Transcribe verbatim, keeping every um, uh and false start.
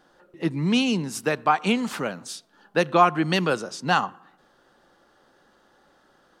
It means that by inference, that God remembers us. Now,